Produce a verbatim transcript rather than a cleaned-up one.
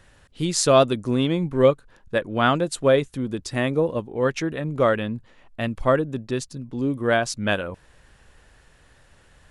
He saw the gleaming brook that wound its way through the tangle of orchard and garden and parted the distant blue-grass meadow.